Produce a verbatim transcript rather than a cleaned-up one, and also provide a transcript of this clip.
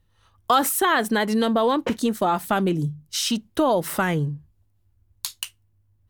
Osas na the number one pikin for our family. She tall fine.